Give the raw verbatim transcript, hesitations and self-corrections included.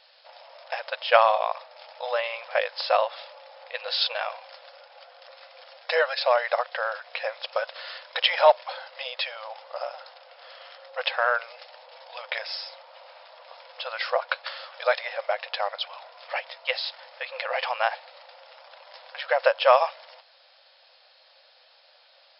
at the jaw laying by itself in the snow. Terribly sorry, Doctor Kent, but could you help me to uh, return Lucas to the truck? We'd like to get him back to town as well. Right, yes, we can get right on that. Could you grab that jaw?